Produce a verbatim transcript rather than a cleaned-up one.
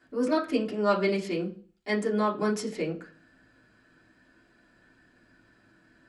I was not thinking of anything and did not want to think.